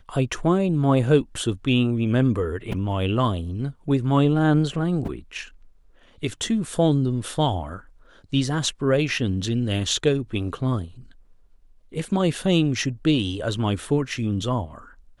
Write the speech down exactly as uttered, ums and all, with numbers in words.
I twine my hopes of being remembered in my line with my land's language. If too fond and far, these aspirations in their scope incline. If my fame should be as my fortunes are,